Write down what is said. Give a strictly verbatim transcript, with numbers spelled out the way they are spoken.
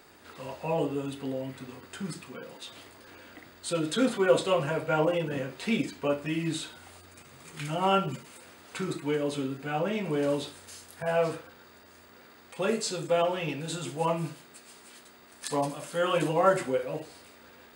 Uh, all of those belong to the toothed whales. So the toothed whales don't have baleen, they have teeth, but these non-toothed whales, or the baleen whales, have plates of baleen. This is one from a fairly large whale.